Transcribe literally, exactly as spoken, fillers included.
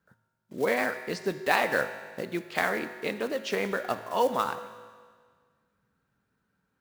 Where is the dagger that you carried into the chamber of Omai?